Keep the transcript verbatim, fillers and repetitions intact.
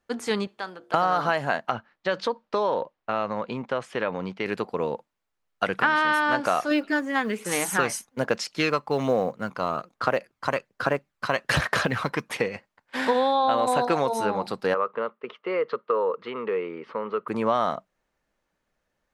宇宙に行ったんだったかああ、はな。いはい。あ、じゃあちょっと、あの、インターステラーも似てるところあるかもしれないです。なああ、んか、そういう感じなんですね。はい。そうです。なんか地球がこうもう、なんか枯れ枯れ枯れ枯れ枯れまくって、おあの、作物もちょお。っとやばくなってきて、ちょっと人類存続には